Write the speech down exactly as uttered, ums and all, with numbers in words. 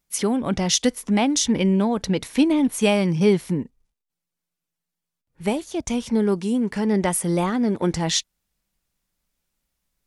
unterstützt Menschen in Not mit finanziellen Hilfen. Welche Technologien können das Lernen unterstützen?